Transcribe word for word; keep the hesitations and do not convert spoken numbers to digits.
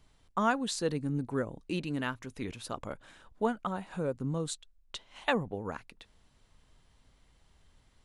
I was sitting in the grill, eating an after-theatre supper, when I heard the most terrible racket.